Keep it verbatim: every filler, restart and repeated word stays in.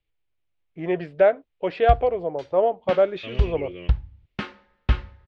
Yine bizden. O şey yapar o zaman. Tamam, haberleşiriz Tamamdır o zaman. o zaman.